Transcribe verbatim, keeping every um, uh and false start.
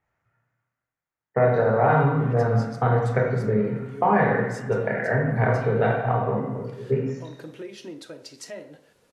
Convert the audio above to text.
But uh, Ram then unexpectedly fired the pair after that album was released. On completion in twenty ten,